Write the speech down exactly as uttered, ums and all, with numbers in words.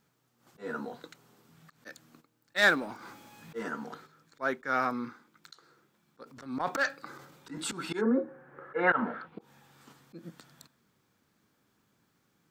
Animal. Animal. Animal. Like, um, the Muppet? Didn't you hear me? Animal.